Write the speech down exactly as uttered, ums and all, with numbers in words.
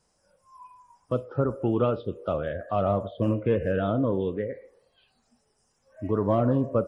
पत्थर पूरा सुता हुआ है। और आप सुन के हैरान हो गए, गुरबाणी पत्थर